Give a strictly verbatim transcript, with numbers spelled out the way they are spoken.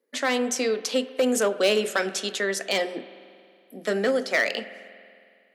trying to take things away from teachers and the military.